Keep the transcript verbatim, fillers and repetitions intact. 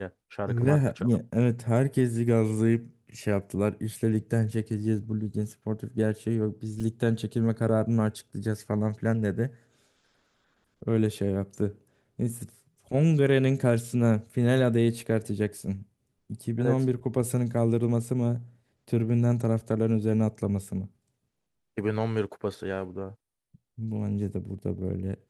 Ya, şarkı Ve marka he- çalıp. ya, evet, herkesi gazlayıp şey yaptılar. İşte ligden çekileceğiz. Bu ligin sportif gerçeği yok. Biz ligden çekilme kararını açıklayacağız falan filan dedi. Öyle şey yaptı. Neyse, Kongre'nin karşısına final adayı çıkartacaksın. Evet. iki bin on bir kupasının kaldırılması mı? Tribünden taraftarların üzerine atlaması mı? iki bin on bir kupası ya bu da. Bu bence de burada böyle